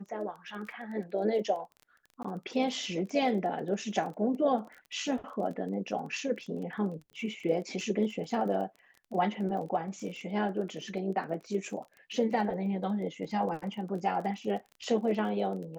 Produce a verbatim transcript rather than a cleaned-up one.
在网上看很多那种呃偏实践的，就是找工作适合的那种视频，然后你去学，其实跟学校的完全没有关系，学校就只是给你打个基础，剩下的那些东西学校完全不教，但是社会上也有你